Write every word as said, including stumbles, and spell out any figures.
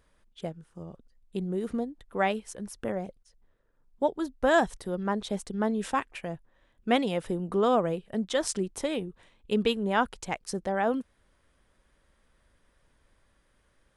Jem thought, in movement, grace, and spirit. What was birth to a Manchester manufacturer, many of whom glory, and justly too, in being the architects of their own